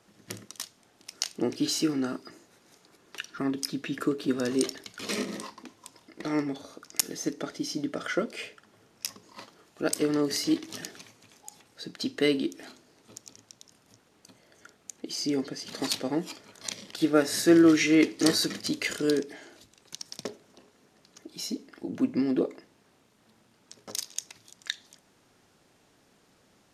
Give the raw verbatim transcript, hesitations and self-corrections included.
Donc ici on a genre de petit picot qui va aller dans cette partie ici du pare-choc. Voilà, et on a aussi ce petit peg ici en plastique transparent qui va se loger dans ce petit creux ici au bout de mon doigt.